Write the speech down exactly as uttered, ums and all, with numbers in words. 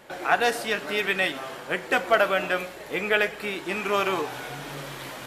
அரசியல் தீர்வினை எட்டப்பட வேண்டும். எங்களுக்கு இன்றொரு